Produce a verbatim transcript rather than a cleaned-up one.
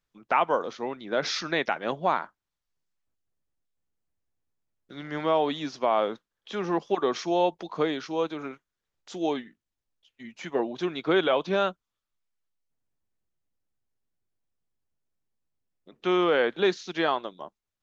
我们打本的时候你在室内打电话，你明白我意思吧？就是或者说不可以说就是做与与剧本无，就是你可以聊天，对对对，类似这样的嘛。